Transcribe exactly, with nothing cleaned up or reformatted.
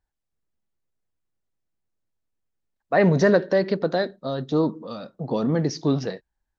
भाई मुझे लगता है कि पता है, अ, जो गवर्नमेंट स्कूल्स है